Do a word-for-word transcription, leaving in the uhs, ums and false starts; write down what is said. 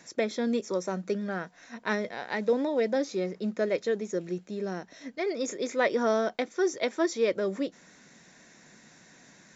special needs or something lah. I I I don't know whether she has intellectual disability lah. Then it's it's like her at first at first she had a weak